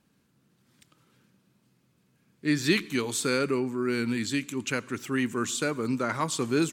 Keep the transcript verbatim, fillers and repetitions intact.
Ezekiel said over in Ezekiel chapter three, verse seven, the house of Israel